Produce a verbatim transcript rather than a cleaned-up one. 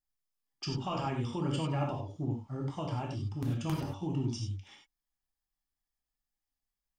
主炮塔以厚的装甲保护，而炮塔顶部的装甲厚度紧。